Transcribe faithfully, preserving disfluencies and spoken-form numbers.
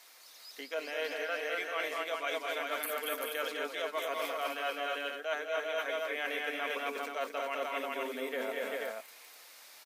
ठीक है। ਜਿਹੜਾ ਨਹਿਰੀ ਪਾਣੀ ਸੀਗਾ ਬਾਈ ਪਰਸੈਂਟ ਆਪਣੇ ਕੋਲ ਬਚਿਆ ਸੀ ਅਸੀਂ ਆਪਾਂ ਖਤਮ ਕਰ ਲਿਆ। ਜਿਹੜਾ ਹੈਗਾ ਫੈਕਟਰੀਆਂ ਨੇ ਕਿੰਨਾ ਆਪਣਾ ਵਿੱਚ ਕਰਤਾ ਪਾਣੀ ਪੀਣ ਯੋਗ ਨਹੀਂ ਰਿਹਾ।